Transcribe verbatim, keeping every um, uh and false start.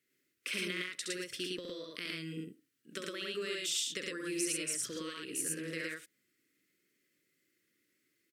connect with people, and the language that we're using is Pilates, and they're there